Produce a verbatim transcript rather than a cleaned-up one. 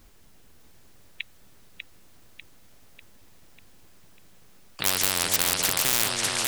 맞아, 맞아, 맞아.